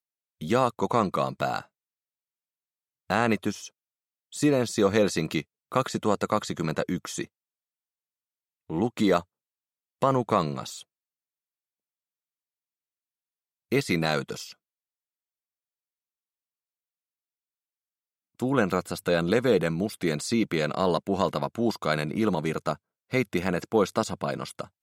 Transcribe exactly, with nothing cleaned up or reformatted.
Jaakko Kankaanpää. Äänitys Silensio Helsinki kaksituhattakaksikymmentäyksi. Lukija Panu Kangas. Esinäytös. Tuulenratsastajan leveiden mustien siipien alla puhaltava puuskainen ilmavirta heitti hänet pois tasapainosta,